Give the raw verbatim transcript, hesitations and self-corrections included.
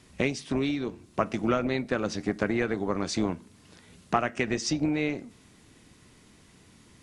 He instruido particularmente a la Secretaría de Gobernación para que designe